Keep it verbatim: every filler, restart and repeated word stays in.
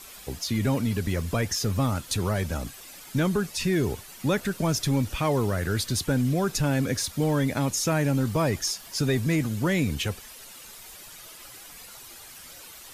so you don't need to be a bike savant to ride them. Number two, Lectric wants to empower riders to spend more time exploring outside on their bikes, so they've made range a